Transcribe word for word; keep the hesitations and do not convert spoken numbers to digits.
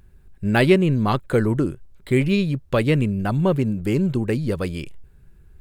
நயனின் மாக்களொடு கெழீஇப் பயனின் நம்மவின் வேந்துடை யவையே.